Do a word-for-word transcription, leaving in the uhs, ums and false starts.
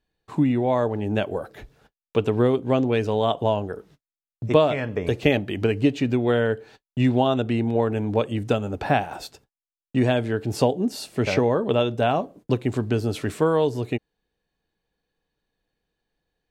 who you are when you network. But the road, runway is a lot longer. It but can be. It can be. But it gets you to where you want to be more than what you've done in the past. You have your consultants, for okay. sure, without a doubt, looking for business referrals, looking